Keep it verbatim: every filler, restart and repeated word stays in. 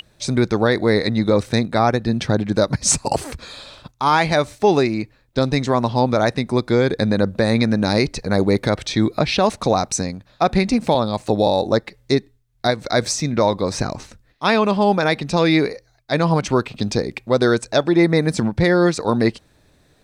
Some do it the right way, and you go, thank God I didn't try to do that myself. I have fully done things around the home that I think look good, and then a bang in the night, and I wake up to a shelf collapsing, a painting falling off the wall. Like it, I've I've seen it all go south. I own a home, and I can tell you, I know how much work it can take, whether it's everyday maintenance and repairs or making